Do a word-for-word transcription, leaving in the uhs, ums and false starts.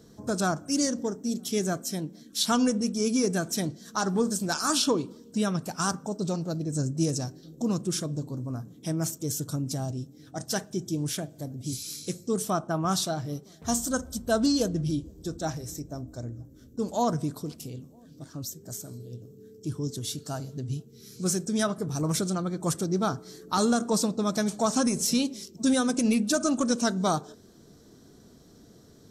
যার তীরের পর তীর খেয়ে যাচ্ছেন, সামনের দিকে এগিয়ে যাচ্ছেন আর বলতেছেন যে আসই তুই আমাকে আর কত যন্ত্রণা দিতে চাস দিয়ে যা, কোনো তু শব্দ করবো না। হে মাসকে সুখম জারি और चक्के की मुशक्कत भी एक तुरफा तमाशा है, हसरत की तबीयत भी जो चाहे सितम कर लो, तुम और भी खुल खेलो और हमसे कसम ले लो कि हो जो शिकायत भी। বলছে তুমি আমাকে ভালোবাসার জন্য আমাকে কষ্ট দিবা, আল্লাহর কসম তোমাকে আমি কথা দিচ্ছি তুমি আমাকে নির্যাতন করতে থাকবা,